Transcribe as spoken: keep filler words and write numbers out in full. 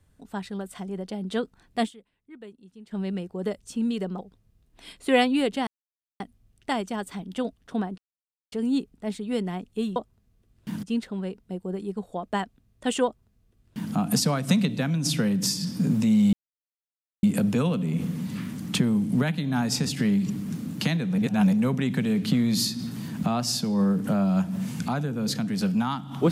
发生了惨烈的战争，但是日本已经成为美国的亲密的盟友。虽然越战代价惨重，充满争议，但是越南也已经成为美国的一个伙伴。他说、uh, So I think it demonstrates the ability to recognize history candidly. Nobody could accuse us or uh, either of those countries of not